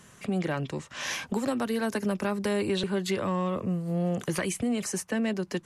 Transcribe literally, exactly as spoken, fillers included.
migrantów. Główna bariera tak naprawdę, jeżeli chodzi o mm, zaistnienie w systemie, dotyczy